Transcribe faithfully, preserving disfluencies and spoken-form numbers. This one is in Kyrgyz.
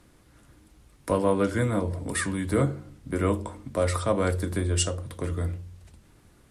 Балалыгын ал ушул үйдө, бирок башка батирде жашап өткөргөн.